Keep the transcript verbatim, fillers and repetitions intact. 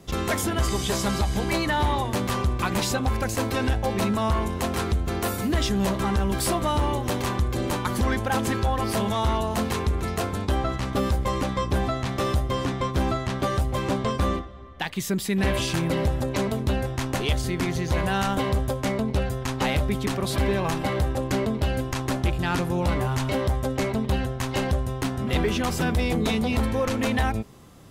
Tak se nezlob, že jsem zapomínal, a když jsem mohl, tak jsem tě neobjímal. Nežil a neluxoval, a kvůli práci ponocoval. Taky jsem si nevšiml, jak jsi vyřízená a jak by ti prospěla pěkná dovolená. Neběžel jsem vyměnit koruny na